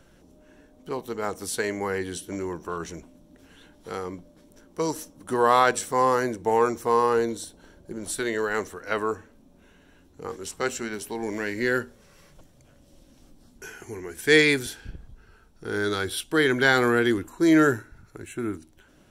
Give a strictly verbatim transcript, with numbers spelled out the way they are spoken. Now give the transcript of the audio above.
Built about the same way, just a newer version. Um, both garage finds, barn finds. They've been sitting around forever, um, especially this little one right here. One of my faves. And I sprayed them down already with cleaner. I should have